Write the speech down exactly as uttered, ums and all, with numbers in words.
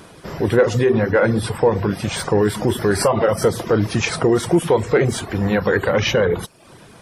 утверждение границы форм политического искусства и сам процесс политического искусства, он в принципе не прекращается.